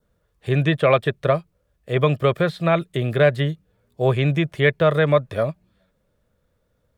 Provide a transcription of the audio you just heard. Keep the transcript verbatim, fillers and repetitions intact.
ହିନ୍ଦୀ ଚଳଚ୍ଚିତ୍ର ଏବଂ ପ୍ରୋଫେସନାଲ ଇଂରାଜୀ ଓ ହିନ୍ଦୀ ଥିଏଟରରେ ମଧ୍ୟ